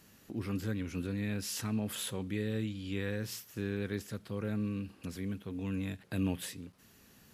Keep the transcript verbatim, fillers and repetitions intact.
urządzenie. Urządzenie samo w sobie jest rejestratorem, nazwijmy to ogólnie, emocji.